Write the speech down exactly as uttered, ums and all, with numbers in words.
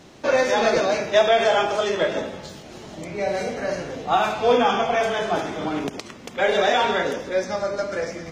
या बैठ जा, आराम से बैठ जा। मीडिया लगे प्रेस हाँ कोई ना, प्रेस प्रेस मार बैठ जाओ भाई, आराम बैठ जाओ। प्रेस का मतलब प्रेस